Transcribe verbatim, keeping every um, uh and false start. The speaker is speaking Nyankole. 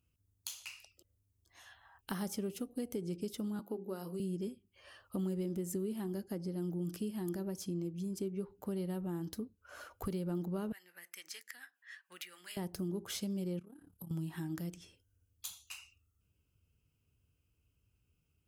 Aha kiro ky'okwetegyeka eky'omwaka ogwahwire, omwebembezi w'eihanga akagira ngu nk'eihanga bakiine bingi eby'okukorera abantu kureeba ngu baaba nibategyeka buri omwe yaatunga okushemererwa omu ihanga rye.